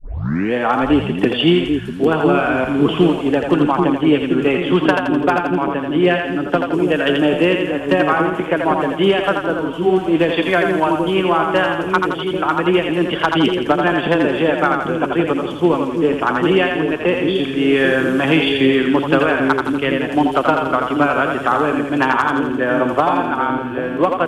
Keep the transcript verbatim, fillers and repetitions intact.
عملية التسجيل، وهو الوصول إلى كل معتمدية من ولاية سوسة. من بعد المعتمدية ننطلق إلى العمادات التابعة لتلك المعتمدية قبل الوصول إلى جميع المواطنين وأعطائهم الحق تسجيل العملية الانتخابية. البرنامج هذا جاء بعد تقريبا أسبوع من بداية العملية، والنتائج اللي ماهيش في المستوى الحق كان منتظر باعتبار عدة عوامل، منها عامل رمضان، عامل الوقت.